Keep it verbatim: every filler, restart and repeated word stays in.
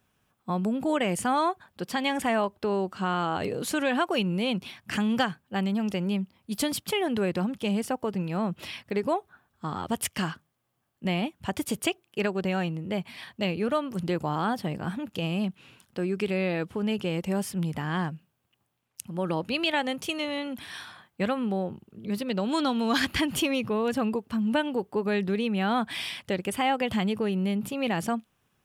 어, 몽골에서 또 찬양사역도 가수를 하고 있는 강가라는 형제님 이천십칠 년도에도 함께 했었거든요. 그리고 어, 바츠카, 네, 바트체책이라고 되어 있는데 네, 이런 분들과 저희가 함께 또 육 일을 보내게 되었습니다. 뭐 러빔이라는 팀은 여러분 뭐 요즘에 너무너무 핫한 팀이고 전국 방방곡곡을 누리며 또 이렇게 사역을 다니고 있는 팀이라서